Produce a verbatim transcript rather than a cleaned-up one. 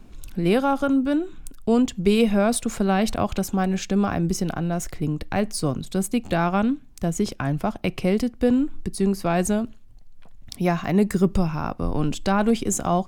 Lehrerin bin und B, hörst du vielleicht auch, dass meine Stimme ein bisschen anders klingt als sonst. Das liegt daran, dass ich einfach erkältet bin, beziehungsweise ja, eine Grippe habe. Und dadurch ist auch